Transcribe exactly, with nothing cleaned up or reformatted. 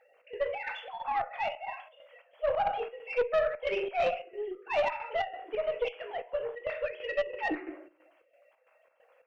to the National Archives. So what piece of paper did he take? I asked him. The other day, I'm like, what is the Declaration of Independence?